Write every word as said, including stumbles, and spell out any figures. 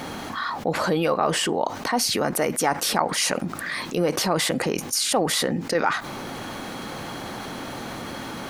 我朋友告诉我，他喜欢在家跳绳，因为跳绳可以瘦身，对吧？